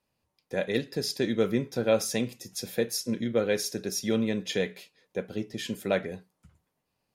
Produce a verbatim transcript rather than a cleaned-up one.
Der älteste Überwinterer senkt die zerfetzten Überreste des Union Jack, der britischen Flagge.